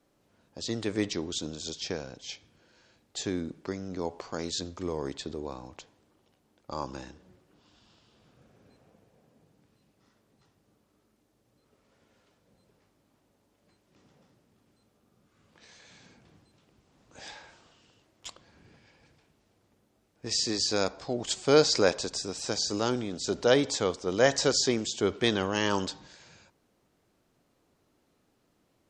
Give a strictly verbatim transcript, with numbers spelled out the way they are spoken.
as individuals and as a church, to bring your praise and glory to the world. Amen. This is uh, Paul's first letter to the Thessalonians. The date of the letter seems to have been around